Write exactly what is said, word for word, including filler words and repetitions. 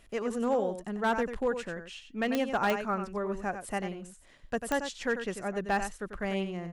It was an old and rather poor church. Many of the icons were without settings, but such churches are the best for praying in.